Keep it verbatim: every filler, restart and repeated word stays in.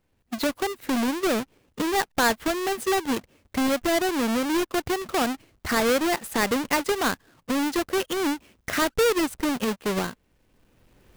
ᱡᱚᱠᱷᱚᱱ ᱯᱷᱤᱞᱤᱢ ᱨᱮ ᱤᱧᱟᱹᱜ ᱯᱟᱨᱯᱷᱚᱨᱢᱮᱱᱥ ᱞᱟᱹᱜᱤᱫ ᱛᱷᱤᱭᱮᱴᱟᱨ ᱨᱮ ᱧᱮᱧᱮᱞᱤᱭᱟᱹ ᱠᱚᱴᱷᱮᱱ ᱠᱷᱚᱱ ᱛᱷᱟᱭᱳ ᱨᱮᱭᱟᱜ ᱥᱟᱰᱮᱧ ᱟᱸᱡᱚᱢᱟ ᱩᱱ ᱡᱚᱠᱷᱮᱡ ᱤᱧ ᱠᱷᱟᱹᱴᱤ ᱨᱟᱹᱥᱠᱟᱹᱧ ᱟᱹᱭᱠᱟᱹᱣᱟ ᱾